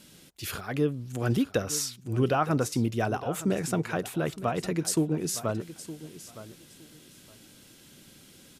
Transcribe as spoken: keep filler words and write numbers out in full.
Die Frage, woran liegt das? Nur daran, dass die mediale Aufmerksamkeit vielleicht weitergezogen ist, weil